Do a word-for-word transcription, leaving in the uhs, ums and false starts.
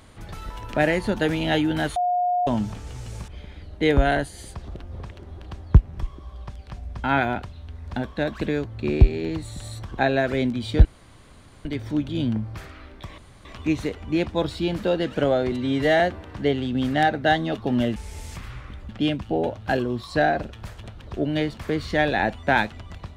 Para eso también hay una solución. Te vas a acá, creo que es a la bendición de Fujin, que dice diez por ciento de probabilidad de eliminar daño con el tiempo al usar un special attack.